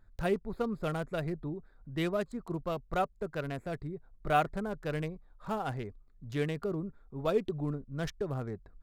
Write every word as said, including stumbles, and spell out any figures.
थाईपुसम सणाचा हेतू देवाची कृपा प्राप्त करण्यासाठी प्रार्थना करणे हा आहे, जेणेकरून वाईट गुण नष्ट व्हावेत.